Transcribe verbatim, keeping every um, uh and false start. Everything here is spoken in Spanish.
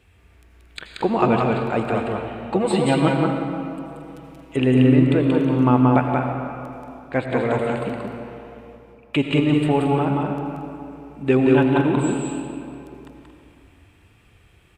¿Cómo? A ver, a ver, ahí está. ¿Cómo se llama el elemento en un mapa cartográfico que tiene forma de una cruz